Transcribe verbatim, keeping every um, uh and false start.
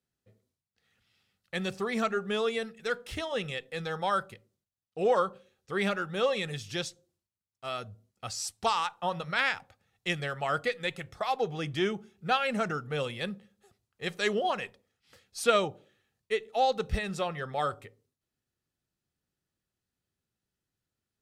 And the three hundred million dollars, they're killing it in their market. Or three hundred million dollars is just a, a spot on the map in their market, and they could probably do nine hundred million dollars if they wanted. So it all depends on your market.